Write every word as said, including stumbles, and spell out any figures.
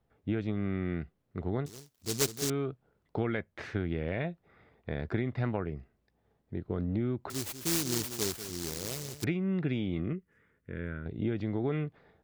이어진 곡은 로버트 골레트의 예, 그린 탬버린, 그리고 뉴 크리스 윌소스의 그린 그린, 예, 이어진 곡은